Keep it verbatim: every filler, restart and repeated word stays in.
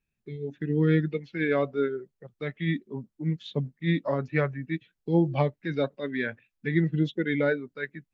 तो फिर वो एकदम से याद करता है कि उन सबकी आधी आधी थी, तो वो भाग के जाता भी है। लेकिन फिर उसको रियलाइज होता है कि